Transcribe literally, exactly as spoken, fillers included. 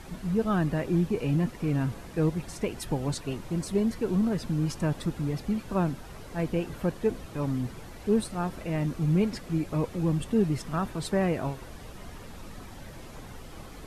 Iran, der ikke anerkender dobbelt statsborgerskab. Den svenske udenrigsminister Tobias Billström har i dag fordømt dommen. Dødsstraf er en umenneskelig og uomstødelig straf for Sverige og